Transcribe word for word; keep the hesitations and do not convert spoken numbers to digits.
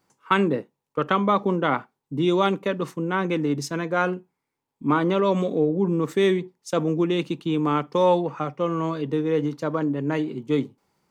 hande to Tambacounda diwan keɗɗo funnange leydi Sénégal ma nyalomo o wul no fewi sabu nguleki kima tow ha tolno e degré ji caɓanɗe nayi e joyi